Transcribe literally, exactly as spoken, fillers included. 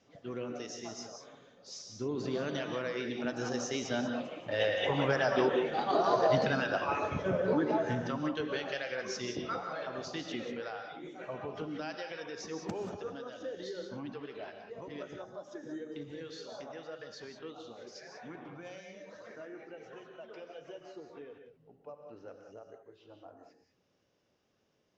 durante esses doze anos, e agora indo para dezesseis anos, é, como vereador de Tremedal. Então, muito bem, quero agradecer a você, Tito, pela oportunidade e agradecer o povo de Tremedal. Muito obrigado. Vamos fazer uma parceria. Que Deus, que Deus abençoe todos nós. Muito bem, está aí o presidente da Câmara, Zé de Solteiro. O papo do Zap Zap é com esse jornalista.